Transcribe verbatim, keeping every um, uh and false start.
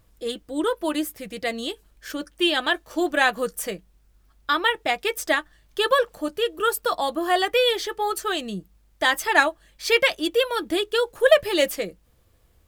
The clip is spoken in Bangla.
এই পুরো পরিস্থিতিটা নিয়ে সত্যিই আমার খুব রাগ হচ্ছে। আমার প্যাকেজটা কেবল ক্ষতিগ্রস্ত অবহেলাতেই এসে পৌঁছয়নি, তাছাড়াও সেটা ইতিমধ্যেই কেউ খুলে ফেলেছে!